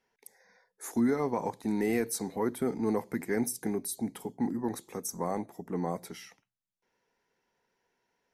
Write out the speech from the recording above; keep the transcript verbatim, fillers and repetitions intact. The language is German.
Früher war auch die Nähe zum heute nur noch begrenzt genutzten Truppenübungsplatz Wahn problematisch.